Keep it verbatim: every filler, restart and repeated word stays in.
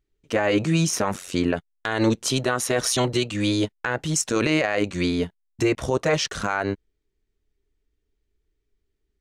K aiguille sans fil, un outil d'insertion d'aiguille, un pistolet à aiguille, des protège-crânes.